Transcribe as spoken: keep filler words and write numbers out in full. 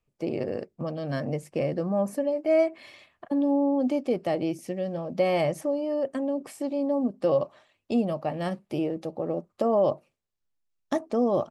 っていうものなんですけれども、それであの出てたりするので、そういうあの薬飲むといいのかなっていうところと、あと